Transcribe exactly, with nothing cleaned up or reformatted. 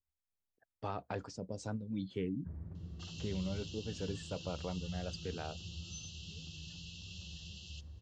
Pa- algo está pasando muy heavy, que uno de los profesores está parrando una de las peladas.